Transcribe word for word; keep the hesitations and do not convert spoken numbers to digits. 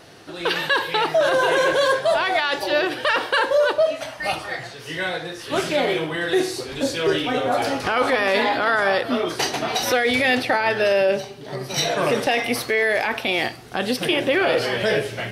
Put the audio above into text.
I got you. He's a creature. You're gonna, this, this is gonna be the weirdest distillery you go to. Okay, all right. So are you gonna try the Kentucky Spirit? I can't. I just can't do it.